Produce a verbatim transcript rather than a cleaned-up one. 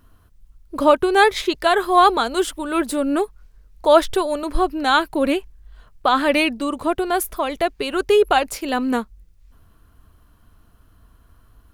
ঘটনার শিকার হওয়া মানুষগুলোর জন্য কষ্ট অনুভব না করে পাহাড়ের দুর্ঘটনাস্থলটা পেরোতেই পারছিলাম না।